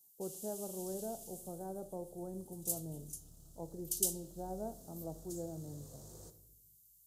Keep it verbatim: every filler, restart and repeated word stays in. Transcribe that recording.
Pot ser barroera ofegada pel coent complement o cristianitzada amb la fulla de menta.